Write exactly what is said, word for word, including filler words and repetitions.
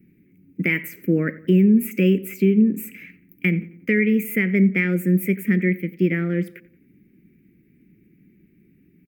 That's for in-state students, and thirty-seven thousand six hundred fifty dollars